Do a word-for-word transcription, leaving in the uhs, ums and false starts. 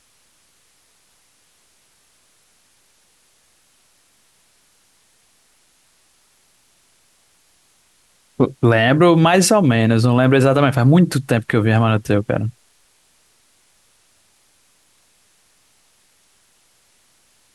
Lembro mais ou menos, não lembro exatamente. Faz muito tempo que eu vi Hermano Teu, cara.